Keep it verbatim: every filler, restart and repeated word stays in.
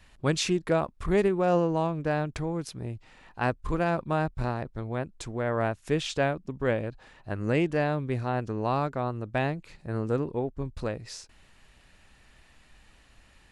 When she'd got pretty well along down towards me, I put out my pipe and went to where I fished out the bread and lay down behind a log on the bank in a little open place.